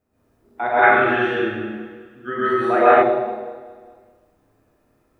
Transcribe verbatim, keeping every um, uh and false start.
acquisition groups like